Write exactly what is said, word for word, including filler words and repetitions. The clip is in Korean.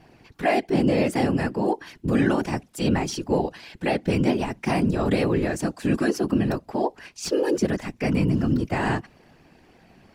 프라이팬을 사용하고 물로 닦지 마시고 프라이팬을 약한 열에 올려서 굵은 소금을 넣고 신문지로 닦아내는 겁니다.